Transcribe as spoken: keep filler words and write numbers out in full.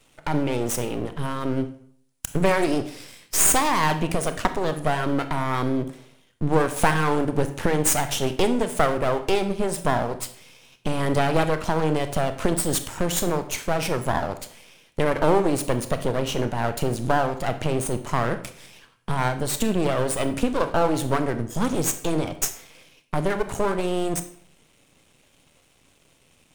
amazing. Um, very sad because a couple of them um, were found with Prince actually in the photo in his vault. And uh, yeah, they're calling it uh, Prince's personal treasure vault. There had always been speculation about his vault at Paisley Park, uh, the studios, and people have always wondered, what is in it? Are there recordings?